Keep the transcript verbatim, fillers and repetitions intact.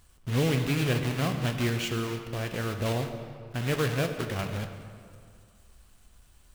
No, indeed, I do not, my dear sir, replied Arabella. I never have forgotten it.